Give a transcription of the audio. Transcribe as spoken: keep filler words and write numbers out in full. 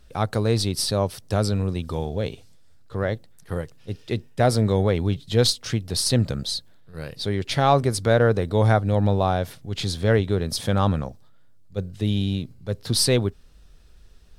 Alkalasia itself doesn't really go away, correct? Correct. It it doesn't go away. We just treat the symptoms. Right. So your child gets better, they go have normal life, which is very good. It's phenomenal. But the but to say with